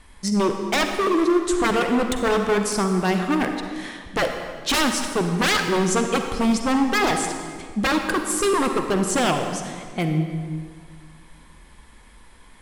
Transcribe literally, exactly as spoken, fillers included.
knew every little twitter in the toy bird song by heart, but just for that reason it pleased them best. They could sing with it themselves, and